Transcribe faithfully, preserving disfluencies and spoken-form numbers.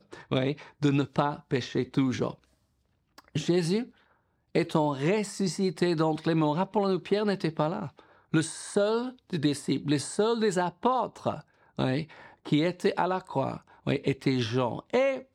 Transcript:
oui, de ne pas pécher toujours. Jésus étant ressuscité d'entre les morts, rappelons-nous, Pierre n'était pas là. Le seul des disciples, le seul des apôtres oui, qui était à la croix oui, était Jean. Et